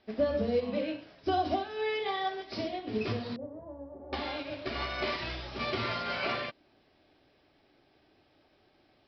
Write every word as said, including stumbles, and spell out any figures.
The baby, so hurry down the chimney tonight.